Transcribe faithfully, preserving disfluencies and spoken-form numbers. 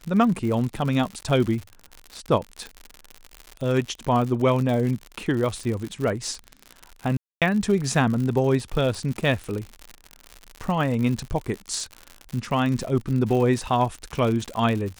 The monkey, on coming up to Toby, stopped, urged by the well-known curiosity of its race, and began to examine the boy's person carefully, prying into pockets and trying to open the boy's half-closed eyelids.